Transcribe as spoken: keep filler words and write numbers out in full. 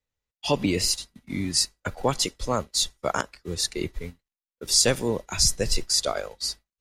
Hobbyists use aquatic plants for aquascaping of several aesthetic styles.